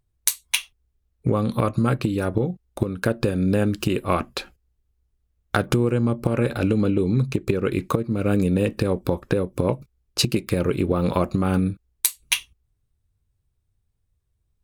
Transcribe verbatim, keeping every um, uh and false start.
Wang ot ma kiyabo kun katen nen ki ot. Ature ma pote alum alum kipito i koc ma rangine te opok te opok ci kiketo i wang ot man.